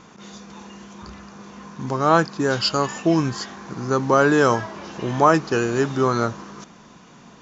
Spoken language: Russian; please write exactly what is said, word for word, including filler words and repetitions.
братья шахунц заболел у матери ребенок